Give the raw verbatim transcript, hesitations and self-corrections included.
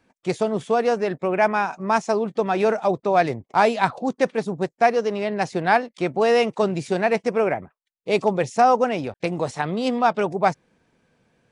que son usuarios del programa Más Adulto Mayor Autovalente. Hay ajustes presupuestarios de nivel nacional que pueden condicionar este programa. He conversado con ellos, tengo esa misma preocupación.